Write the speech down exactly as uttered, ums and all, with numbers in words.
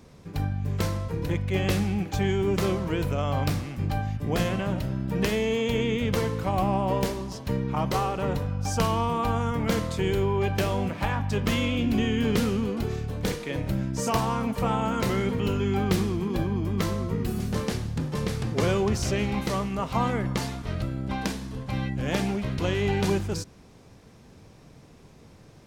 Picking to the rhythm when a neighbor calls. How about a song or two? It don't have to be new. Picking song, farmer blues. Well, we sing from the heart and we play with the